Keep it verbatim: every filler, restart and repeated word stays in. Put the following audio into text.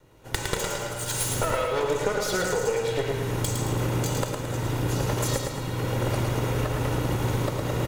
Alright, well, we cut a circle, basically.